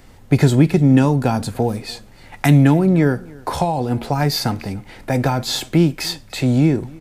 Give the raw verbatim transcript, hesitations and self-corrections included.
because we could know God's voice. And knowing your call implies something, that God speaks to you.